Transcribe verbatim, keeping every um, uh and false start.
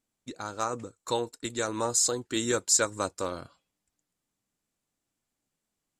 La Ligue arabe compte également cinq pays observateurs.